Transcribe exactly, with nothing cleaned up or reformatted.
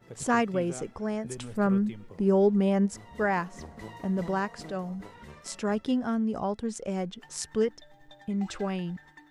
Sideways it glanced from the old man's grasp, and the black stone, striking on the altar's edge, split in twain.